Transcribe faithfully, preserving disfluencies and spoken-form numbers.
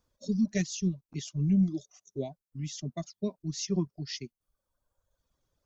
Provocation et son humour froid lui sont parfois aussi reprochés.